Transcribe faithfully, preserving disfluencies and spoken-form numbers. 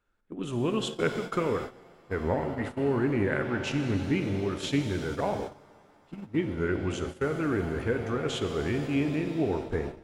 It was a little speck of color, and long before any average human being would have seen it at all, he knew that it was a feather in the headdress of an Indian in war paint.